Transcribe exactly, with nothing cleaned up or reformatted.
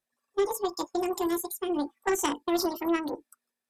Native Wicket belonged to an Essex family, also originally from London.